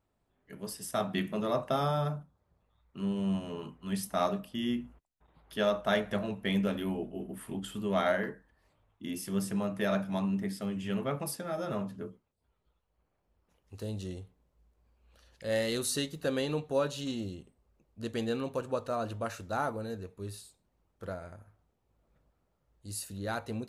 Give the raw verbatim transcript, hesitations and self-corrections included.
É você saber quando ela tá num, num estado que, que ela tá interrompendo ali o, o, o fluxo do ar. E se você manter ela com a manutenção em dia, não vai acontecer nada não, entendeu? Entendi. É, eu sei que também não pode, dependendo, não pode botar ela debaixo d'água, né? Depois pra esfriar. Tem muita